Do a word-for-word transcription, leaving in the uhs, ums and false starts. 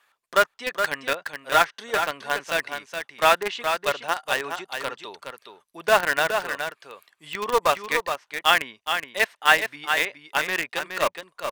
प्रत्येक खंड राष्ट्रीय संघांसाठी प्रादेशिक स्पर्धा आयोजित करतो। उदाहरणार्थ युरो बास्केट आणि F I B A American cup.